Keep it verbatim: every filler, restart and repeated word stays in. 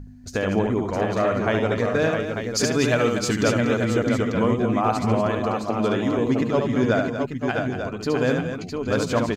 understand what your goals are and how you're going to get there, simply head over to w w w dot mobile mastermind dot com dot a u. We can help you do that. But until then, let's jump in.